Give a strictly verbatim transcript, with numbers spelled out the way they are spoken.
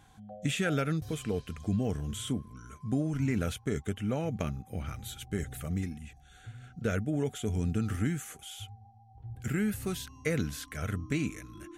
I källaren på slottet Godmorgonsol bor lilla spöket Laban och hans spökfamilj. Där bor också hunden Rufus. Rufus älskar ben,